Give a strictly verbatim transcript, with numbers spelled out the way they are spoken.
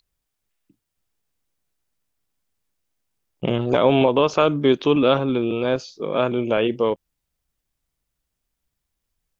مم. لا، هو الموضوع ساعات بيطول أهل الناس وأهل اللعيبة.